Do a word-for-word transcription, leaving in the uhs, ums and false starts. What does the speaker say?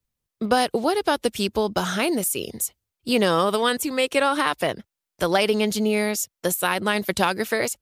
But what about the people behind the scenes? You know, the ones who make it all happen. The lighting engineers, the sideline photographers,